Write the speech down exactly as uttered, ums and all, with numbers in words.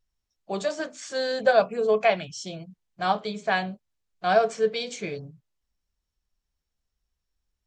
我就是吃的，譬如说钙镁锌，然后 D 三，然后又吃 B 群，